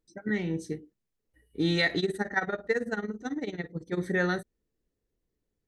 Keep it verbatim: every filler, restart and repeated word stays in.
Exatamente. E isso acaba pesando também, né? Porque o freelance